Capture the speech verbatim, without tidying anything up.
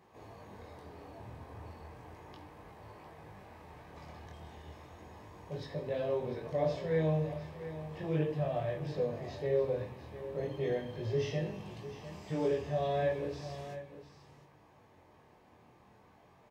Let's come down over the cross rail, two at a time. So if you stay over right there in position, two at a time. Let's